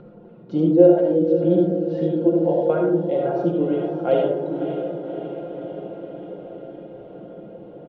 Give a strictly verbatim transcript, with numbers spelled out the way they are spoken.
Ginger onions beef, seafood hor fun, and Nasi Goreng Ayam Kunyit.